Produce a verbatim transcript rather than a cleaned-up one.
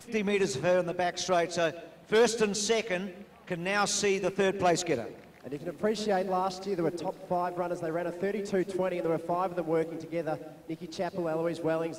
fifty metres of her in the back straight. So first and second can now see the third place getter. And you can appreciate last year there were top five runners. They ran a thirty-two twenty and there were five of them working together. Nikki Chappell, Eloise Wellings,